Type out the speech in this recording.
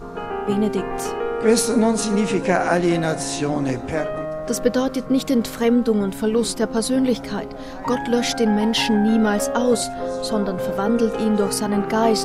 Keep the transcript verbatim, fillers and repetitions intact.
Benedikt. Questo non significa alienazione, perdita. Das bedeutet nicht Entfremdung und Verlust der Persönlichkeit. Gott löscht den Menschen niemals aus, sondern verwandelt ihn durch seinen Geist